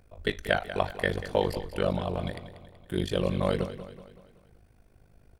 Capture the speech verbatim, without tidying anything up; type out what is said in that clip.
pitkälahkeiset housut työmaalla, niin kyllä siellä on noidut